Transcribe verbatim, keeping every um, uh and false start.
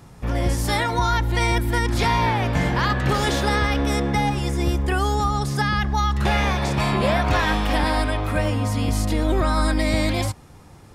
Listen, what fits the jack? I push like a daisy through old sidewalk cracks. Yeah, my kind of crazy, still running.